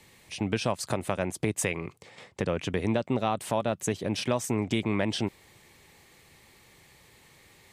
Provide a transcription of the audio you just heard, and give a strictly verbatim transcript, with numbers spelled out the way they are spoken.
Bischofskonferenz Betzing. Der Deutsche Behindertenrat fordert sich entschlossen gegen Menschen